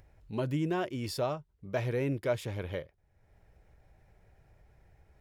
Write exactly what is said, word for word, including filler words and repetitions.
مدینہ عیسیٰ بحرین کا شہر ہے۔